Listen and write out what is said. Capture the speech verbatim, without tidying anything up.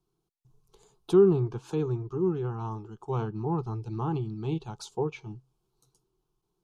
Turning the failing brewery around required more than the money in Maytag's fortune.